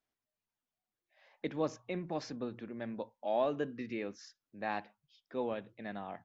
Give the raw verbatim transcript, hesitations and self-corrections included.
It was impossible to remember all the details that he covered in an hour.